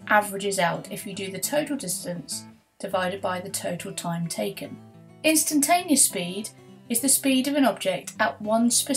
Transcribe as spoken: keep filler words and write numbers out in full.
averages out if you do the total distance divided by the total time taken. Instantaneous speed is the speed of an object at one specific